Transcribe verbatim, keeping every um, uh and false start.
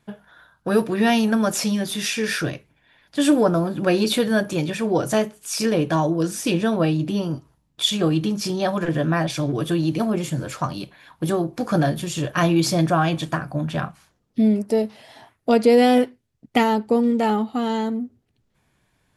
我又不愿意那么轻易的去试水，就是我能唯一确定的点，就是我在积累到我自己认为一定是有一定经验或者人脉的时候，我就一定会去选择创业，我就不可能就是安于现状，一直打工这样。嗯，对，我觉得打工的话。